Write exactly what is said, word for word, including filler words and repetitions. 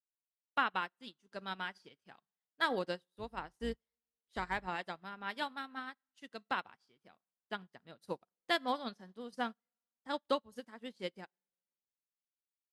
爸爸自己去跟妈妈协调。那我的说法是，小孩跑来找妈妈，要妈妈去跟爸爸协调，这样讲没有错吧？但某种程度上，他都不是他去协调，